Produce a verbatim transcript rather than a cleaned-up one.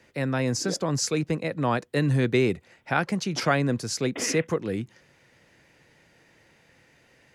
and they insist yep. on sleeping at night in her bed. How can she train them to sleep separately